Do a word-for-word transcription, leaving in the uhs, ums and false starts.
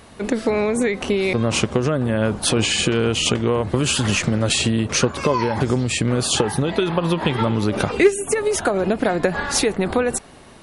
Typu muzyki. To nasze korzenie, coś, z czego wyszliśmy nasi przodkowie, tego musimy strzec. No i to jest bardzo piękna muzyka. Jest zjawiskowe, naprawdę. Świetnie, polecam.